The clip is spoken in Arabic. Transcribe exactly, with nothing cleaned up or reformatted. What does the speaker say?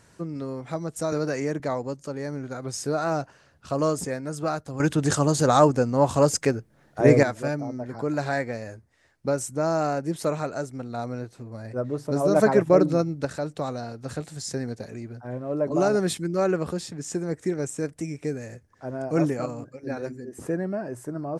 انه محمد سعد بدأ يرجع وبطل يعمل بتاع، بس بقى خلاص يعني الناس بقى اعتبرته دي خلاص العودة، ان هو خلاص كده ايوه رجع بالظبط فاهم عندك حق. لكل حاجة يعني. بس ده دي بصراحة الأزمة اللي عملته معايا. لا بص انا بس هقول ده لك على فاكر برضه فيلم. انا دخلته على دخلته في السينما تقريبا. انا اقول لك بقى والله انا على، مش من النوع اللي بخش في السينما كتير، بس هي بتيجي كده يعني. انا قول لي اه اصلا قول لي ال- على ال- فيلم. السينما السينما